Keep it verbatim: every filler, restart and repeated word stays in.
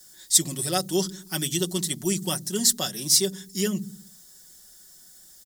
Segundo o relator, a medida contribui com a transparência e ambição.